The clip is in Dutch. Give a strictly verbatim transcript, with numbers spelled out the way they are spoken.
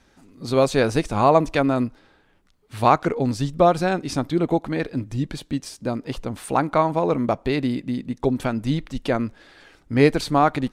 zoals jij zegt, Haaland kan dan vaker onzichtbaar zijn, is natuurlijk ook meer een diepe spits dan echt een flankaanvaller. Mbappé die, die, die komt van diep, die kan meters maken, die